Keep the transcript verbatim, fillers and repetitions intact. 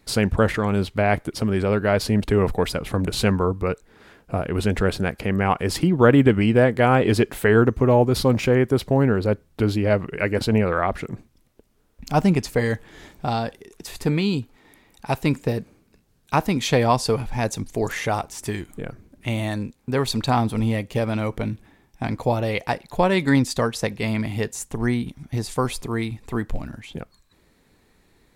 same pressure on his back that some of these other guys seems to. Of course, that was from December, but uh, it was interesting that came out. Is he ready to be that guy? Is it fair to put all this on Shea at this point, or is that does he have, I guess, any other option? I think it's fair. Uh, to me, I think that I think Shea also have had some forced shots too. Yeah, and there were some times when he had Kevin open and Quad A. I, Quad A Green starts that game and hits three his first three three pointers. Yeah.